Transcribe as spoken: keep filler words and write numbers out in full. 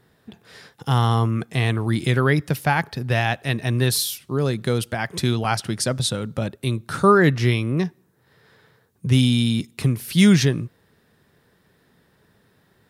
Um, and reiterate the fact that, and, and this really goes back to last week's episode, but encouraging the confusion